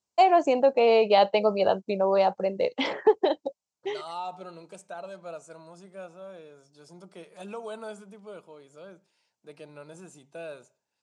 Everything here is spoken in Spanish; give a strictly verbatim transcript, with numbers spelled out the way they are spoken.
pero siento que ya tengo mi edad y no voy a aprender. No, pero nunca es tarde para hacer música, ¿sabes? Yo siento que es lo bueno de este tipo de hobby, ¿sabes? De que no necesitas